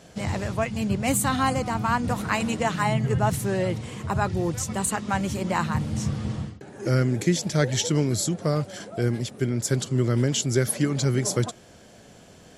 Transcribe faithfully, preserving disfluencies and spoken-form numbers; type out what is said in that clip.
Wir wollten in die Messehalle, da waren doch einige Hallen überfüllt. Aber gut, das hat man nicht in der Hand. Ähm, Kirchentag, die Stimmung ist super. Ähm, ich bin im Zentrum junger Menschen sehr viel unterwegs, weil ich